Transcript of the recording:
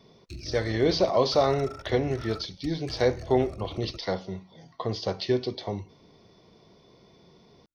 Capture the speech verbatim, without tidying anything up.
Seriöse Aussagen können wir zu diesem Zeitpunkt noch nicht treffen, konstatierte Tom.